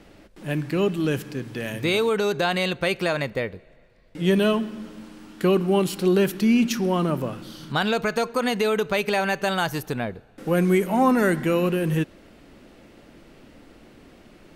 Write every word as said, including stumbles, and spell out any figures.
And God lifted Daniel. దేవుడు దానియేలును పైకి లేవనెత్తాడు. You know, God wants to lift each one of us. మనలో ప్రతి ఒక్కరిని దేవుడు పైకి లేవనెత్తాలని ఆశిస్తున్నాడు. When we honor God and his